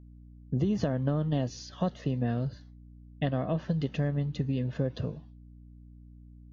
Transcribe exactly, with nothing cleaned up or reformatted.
These are known as hot females and are often determined to be infertile.